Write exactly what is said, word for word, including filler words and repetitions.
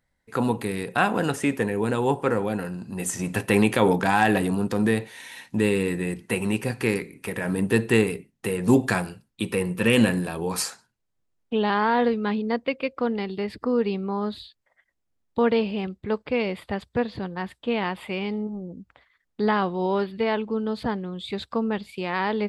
Como que, ah, bueno, sí, tener buena voz, pero bueno, necesitas técnica vocal, hay un montón de, de, de técnicas que, que realmente te, te educan y te entrenan la voz. Claro, imagínate que con él descubrimos, por ejemplo, que estas personas que hacen la voz de algunos anuncios comerciales